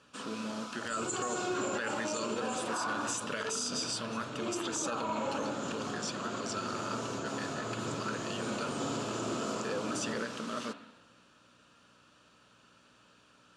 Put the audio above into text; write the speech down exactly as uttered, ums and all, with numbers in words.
Fumo più che altro per risolvere una situazione di stress, se sono un attimo stressato non troppo, che sia una cosa proprio che neanche fumare mi aiuta, e una sigaretta me la faccio